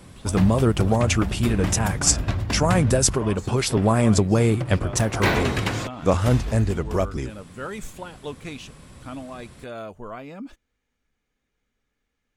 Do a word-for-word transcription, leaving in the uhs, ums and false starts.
the mother to launch repeated attacks, trying desperately to push the lions away and protect her baby. The hunt ended abruptly. In a very flat location, kind of like uh, where I am.